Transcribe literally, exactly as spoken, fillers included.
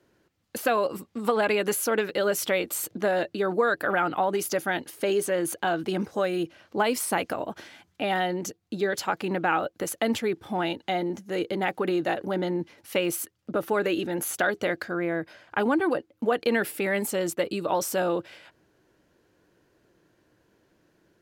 So, Valeria, this sort of illustrates the your work around all these different phases of the employee life cycle. And you're talking about this entry point and the inequity that women face before they even start their career. I wonder what, what interferences that you've also